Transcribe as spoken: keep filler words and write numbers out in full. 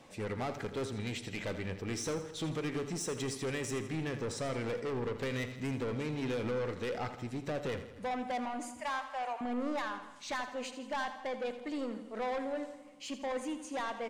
afirmat că toți miniștrii cabinetului său sunt pregătiți să gestioneze bine dosarele europene din domeniile lor de activitate. Vom demonstra că România și-a câștigat pe deplin rolul și poziția de